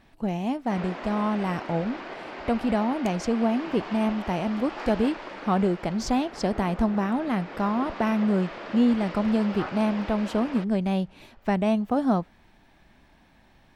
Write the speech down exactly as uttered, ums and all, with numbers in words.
khỏe và được cho là ổn. Trong khi đó, Đại sứ quán Việt Nam tại Anh Quốc cho biết họ được cảnh sát sở tại thông báo là có ba người nghi là công nhân Việt Nam trong số những người này và đang phối hợp